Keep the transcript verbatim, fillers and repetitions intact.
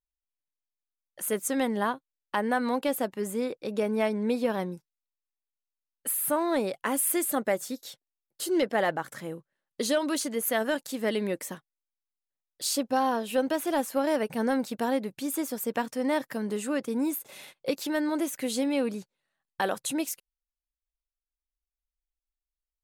Cette semaine-là, Anna manqua sa pesée et gagna une meilleure amie. Sain et assez sympathique, tu ne mets pas la barre très haut. J'ai embauché des serveurs qui valaient mieux que ça. Je sais pas, je viens de passer la soirée avec un homme qui parlait de pisser sur ses partenaires comme de jouer au tennis et qui m'a demandé ce que j'aimais au lit. Alors tu m'excuses.